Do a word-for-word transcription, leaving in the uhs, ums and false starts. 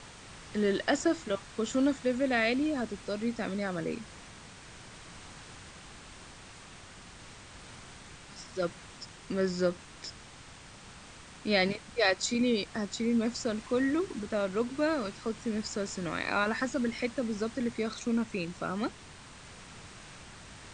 للأسف لو خشونة في ليفل عالي هتضطري تعملي عملية. بالظبط. بالظبط. يعني انتي هتشيلي هتشيلي المفصل كله بتاع الركبة وتحطي مفصل صناعي، أو على حسب الحتة بالظبط اللي فيها خشونة فين، فاهمة؟